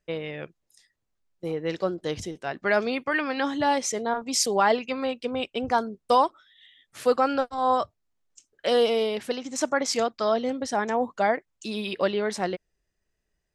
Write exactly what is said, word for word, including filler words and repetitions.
eh, de- del contexto y tal. Pero a mí, por lo menos, la escena visual que me, que me encantó fue cuando eh, Félix desapareció, todos le empezaban a buscar y Oliver sale